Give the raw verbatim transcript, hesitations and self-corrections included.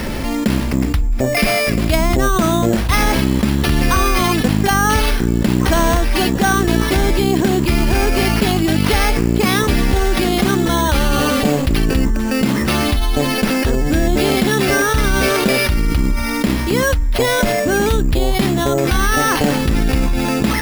Get on up on the floor, 'cause we're gonna boogie, hoogie, hoogie till you just can't boogie no more. Boogie no more. You can't boogie no more.